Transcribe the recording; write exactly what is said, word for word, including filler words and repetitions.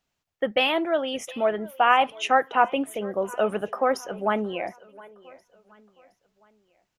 The band released more than five chart-topping singles over the course of one year.